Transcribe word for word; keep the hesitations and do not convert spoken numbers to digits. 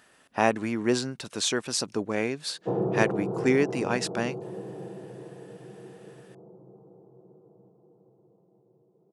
Had we risen to the surface of the waves? Had we cleared the ice bank?